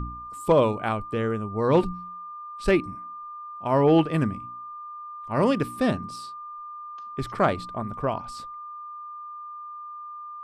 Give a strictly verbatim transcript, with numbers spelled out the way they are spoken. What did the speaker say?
foe out there in the world, Satan, our old enemy. Our only defense is Christ on the cross.